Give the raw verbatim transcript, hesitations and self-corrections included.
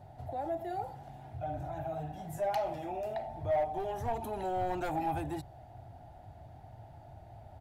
Quoi, Mathéo? On est en train de faire des pizzas, Léon. Bah bonjour tout le monde, vous m'en faites déjà.